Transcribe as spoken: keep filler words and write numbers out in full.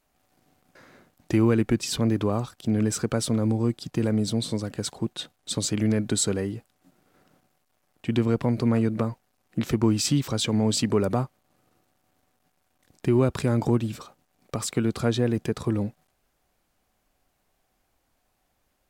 Théo a les petits soins d'Édouard, qui ne laisserait pas son amoureux quitter la maison sans un casse-croûte, sans ses lunettes de soleil. « Tu devrais prendre ton maillot de bain. Il fait beau ici, il fera sûrement aussi beau là-bas. » Théo a pris un gros livre, parce que le trajet allait être long.